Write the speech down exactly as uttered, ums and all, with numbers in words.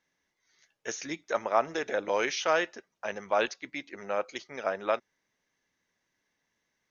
Es liegt am Rande der Leuscheid, einem Waldgebiet im nördlichen Rheinland.